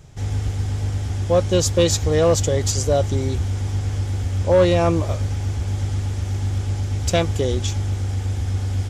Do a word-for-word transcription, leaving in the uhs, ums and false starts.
What this basically illustrates is that the O E M temp gauge